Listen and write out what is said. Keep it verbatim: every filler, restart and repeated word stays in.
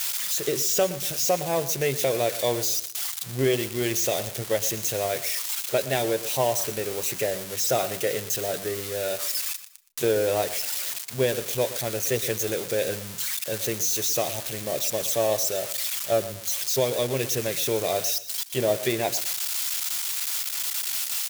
it's some somehow to me felt like I was really, really starting to progress into like, like now we're past the Middle-earth again. We're starting to get into like the, uh, the like where the plot kind of thickens a little bit and, and things just start happening much, much faster. Um, so I, I wanted to make sure that I'd, you know, I'd been at